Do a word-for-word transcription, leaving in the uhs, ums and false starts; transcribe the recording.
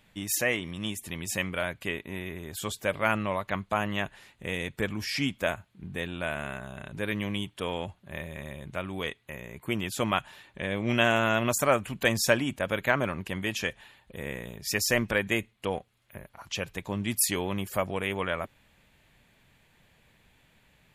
I sei ministri mi sembra che eh, sosterranno la campagna eh, per l'uscita del, del Regno Unito eh, dall'U E, eh, quindi insomma eh, una, una strada tutta in salita per Cameron, che invece eh, si è sempre detto eh, a certe condizioni favorevole alla